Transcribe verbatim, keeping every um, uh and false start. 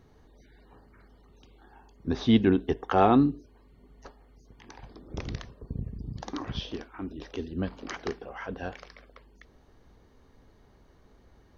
نسيج الإتقان. عندي الكلمات محطوطة وحدها.